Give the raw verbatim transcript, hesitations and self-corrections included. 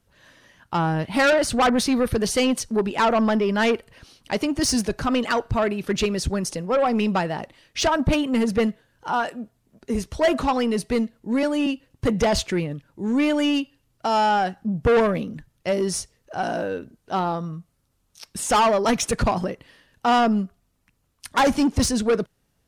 Uh, Harris, wide receiver for the Saints, will be out on Monday night. I think this is the coming out party for Jameis Winston. What do I mean by that? Sean Payton has been, uh, his play calling has been really pedestrian, really uh, boring, as uh, um, Saleh likes to call it. Um, I think this is where the